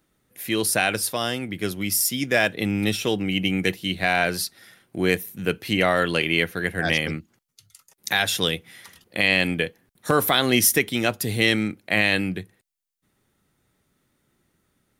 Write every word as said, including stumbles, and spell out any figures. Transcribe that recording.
feel satisfying because we see that initial meeting that he has with the P R lady. I forget her Ashley. name. Ashley. And her finally sticking up to him and